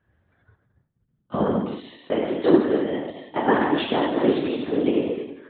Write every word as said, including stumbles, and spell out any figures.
Und wenn sie zugehört, er war nicht ganz richtig gelesen.